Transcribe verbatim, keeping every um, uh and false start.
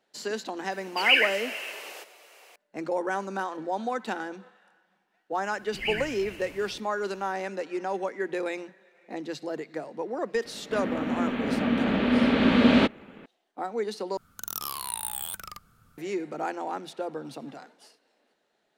insist on having my way and go around the mountain one more time, why not just believe that you're smarter than I am, that you know what you're doing, and just let it go? But we're a bit stubborn, aren't we, sometimes? Aren't we just a little view, but I know I'm stubborn sometimes.